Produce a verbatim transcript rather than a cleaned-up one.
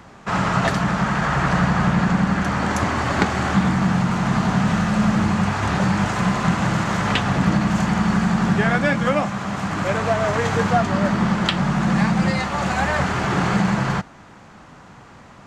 Tiene adentro, ¿no? Pero para voy a intentarlo, a ver.